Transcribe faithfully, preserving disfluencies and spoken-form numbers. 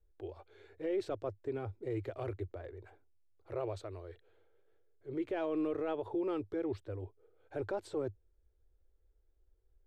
loppua. Ei sapattina eikä arkipäivinä. Rava sanoi. Mikä on Rav Hunan perustelu? Hän katsoi, että